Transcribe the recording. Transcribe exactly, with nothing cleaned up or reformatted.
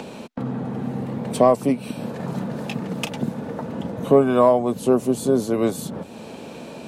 Toffee coated all with surfaces. It was